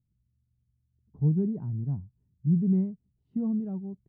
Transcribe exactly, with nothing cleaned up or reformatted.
거절이 아니라 믿음의 시험이라고